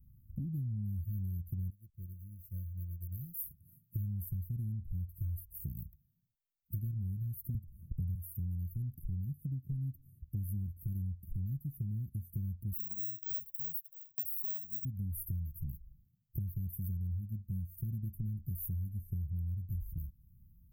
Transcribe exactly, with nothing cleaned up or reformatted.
او با هماهنگی پروژه شاهنامه به نثر همسفر این پادکست شده. اگر مایل هستید به داستان فیلم کمکی بکنید، بزرگترین کمک شما اشتراک گذاری این پادکست با سایر دوستانتونه تا فارسی زبان‌های بیشتری بتونن قصه‌های شاهنامه رو بشنون.